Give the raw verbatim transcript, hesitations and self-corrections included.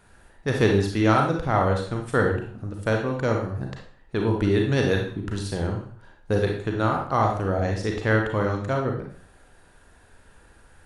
If it is beyond the powers conferred on the federal government, it will be admitted, we presume, that it could not authorize a territorial government.